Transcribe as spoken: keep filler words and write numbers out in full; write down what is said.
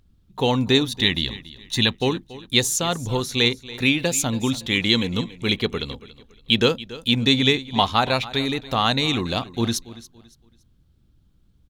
കോൺദേവ് stadium ചിലപ്പോൾ S R Bhosle ക്രീഡ Sankul stadium എന്നും വിളിക്കപ്പെടുന്നു. ഇത് ഇന്ത്യയിലെ മഹാരാഷ്ട്രയിലെ താനെയിലുള്ള ഒരു